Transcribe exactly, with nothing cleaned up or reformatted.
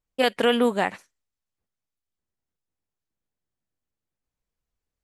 ¿Qué otro lugar?